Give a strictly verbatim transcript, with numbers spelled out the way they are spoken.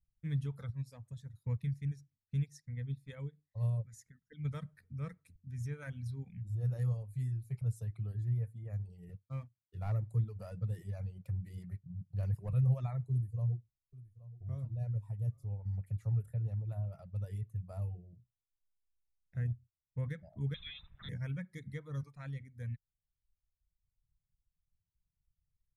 فيلم الجوكر ألفين وتسعتاشر، خواكين فينيكس فينيكس كان جميل فيه قوي. اه بس كان فيلم دارك دارك بزياده عن اللزوم. زيادة، ايوه، في الفكرة السيكولوجية فيه يعني. اه العالم كله بقى بدأ يعني كان بي بي- يعني ورانا هو العالم كله بيكرهه، اه وخلاه يعمل حاجات هو ما كانش عمره يتخيل يعملها، بدأ يقتل بقى و... ايوه. هو جاب وجاب خلي بالك جاب ايرادات عاليه جدا.